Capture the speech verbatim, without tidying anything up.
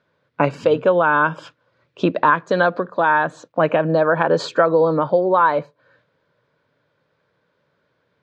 I fake a laugh, keep acting upper class like I've never had a struggle in my whole life.